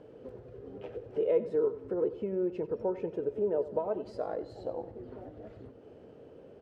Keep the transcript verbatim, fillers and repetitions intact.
The eggs are fairly huge in proportion to the female's body size, so